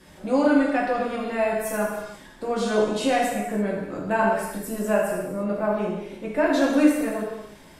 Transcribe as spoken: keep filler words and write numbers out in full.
Юрами, которые являются тоже участниками данных специализаций направлений. И как же выстроен